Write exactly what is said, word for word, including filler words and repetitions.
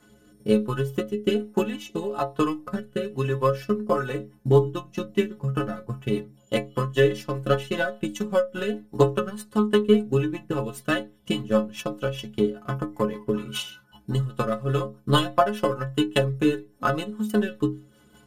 এ পরিস্থিতিতে পুলিশ ও আত্মরক্ষার্থে গুলিবর্ষণ করলে বন্দুকযুদ্ধের ঘটনা ঘটে। এক পর্যায়ে সন্ত্রাসীরা পিছু হটলে ঘটনাস্থল থেকে গুলিবিদ্ধ অবস্থায় তিনজন সন্ত্রাসীকে আটক করে পুলিশ। নিহতরা হলো নয়াপাড়া শরণার্থী ক্যাম্পের আমিন হোসেনের পুত্র